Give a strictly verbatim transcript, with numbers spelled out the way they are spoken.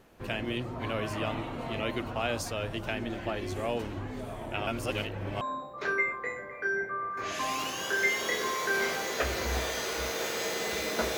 Came in, we know he's a young, you know, good player, so he came in and played his role. And um, so